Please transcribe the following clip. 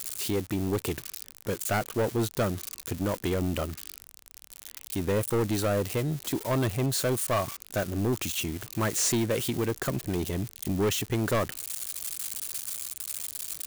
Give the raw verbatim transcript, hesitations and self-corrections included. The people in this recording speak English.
He had been wicked, but that what was done could not be undone. He therefore desired him to honour him so far that the multitude might see that he would accompany him in worshipping God.